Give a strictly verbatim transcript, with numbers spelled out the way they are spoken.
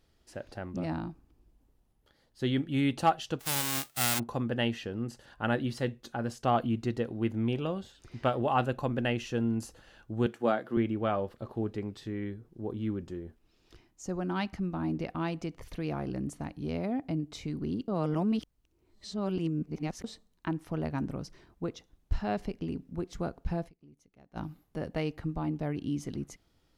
September. Yeah. So you you touched upon um, combinations, and you said at the start you did it with Milos, but what other combinations would work really well according to what you would do? So when I combined it, I did three islands that year in two weeks, and Folegandros, which perfectly, which work perfectly together. That they combine very easily. To-